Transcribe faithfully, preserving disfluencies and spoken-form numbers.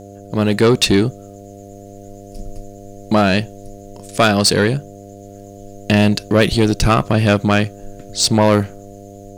I'm going to go to my files area, and right here at the top I have my smaller